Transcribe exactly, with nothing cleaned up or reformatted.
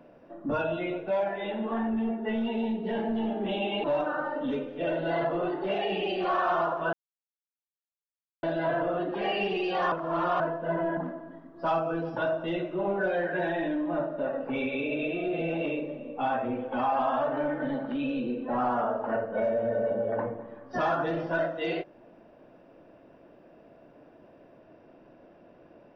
बलिकड़े मन ते जन में लिखल हो जइया हो जइया सब सत्य गुण मत के आदि कारण जीता सत सब सत्य